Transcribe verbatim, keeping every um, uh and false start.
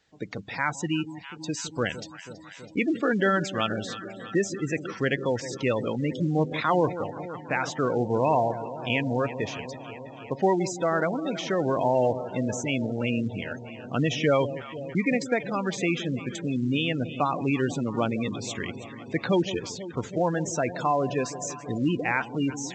the capacity to sprint. Even for endurance runners, this is a critical skill that will make you more powerful, faster overall, and more efficient. Before we start, I want to make sure we're all in the same lane here. On this show, you can expect conversations between me and the thought leaders in the running industry, the coaches, performance psychologists, elite athletes,